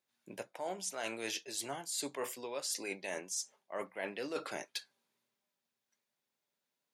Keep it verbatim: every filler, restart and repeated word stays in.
The poem's language is not superfluously dense or grandiloquent.